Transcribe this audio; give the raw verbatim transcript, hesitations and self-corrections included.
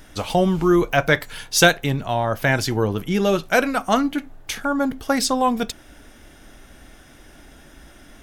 It's a homebrew epic set in our fantasy world of Elos at an undetermined place along the